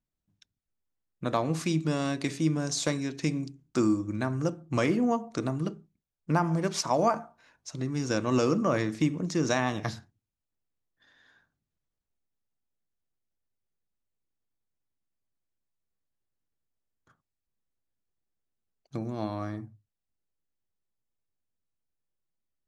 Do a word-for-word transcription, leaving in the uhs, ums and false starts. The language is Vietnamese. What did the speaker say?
Nó đóng phim ờ, cái phim ờ, Stranger Things từ năm lớp mấy đúng không? Từ năm lớp năm hay lớp sáu á. Sau đến bây giờ nó lớn rồi phim vẫn chưa ra nhỉ. Đúng rồi.